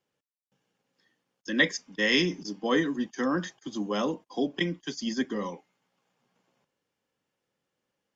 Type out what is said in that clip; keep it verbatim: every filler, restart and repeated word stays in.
The next day the boy returned to the well hoping to see the girl.